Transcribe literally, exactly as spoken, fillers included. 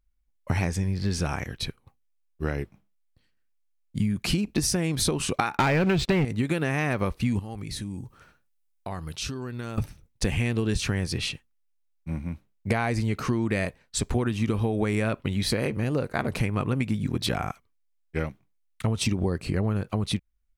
or has any desire to. Right. You keep the same social. I, I understand you're going to have a few homies who are mature enough to handle this transition. Mm-hmm. Guys in your crew that supported you the whole way up, and you say, hey man, look, I done came up. Let me give you a job. Yeah. I want you to work here. I want to, I want you